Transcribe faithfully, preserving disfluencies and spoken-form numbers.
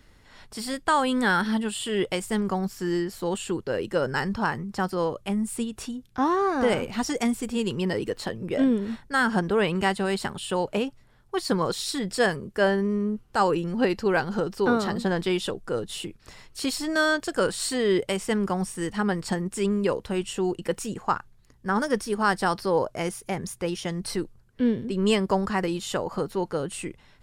其实道英啊，它就是 S M 公司所属的一个男团，叫做 N C T 啊，对，它是 N C T 里面的一个成员。嗯，那很多人应该就会想说，哎、欸，为什么市政跟道英会突然合作产生了这一首歌曲？嗯、其实呢，这个是 S M 公司他们曾经有推出一个计划，然后那个计划叫做 S M Station Two， 嗯，里面公开的一首合作歌曲。